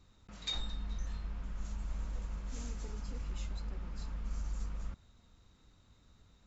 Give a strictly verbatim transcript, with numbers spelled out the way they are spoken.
еще столица.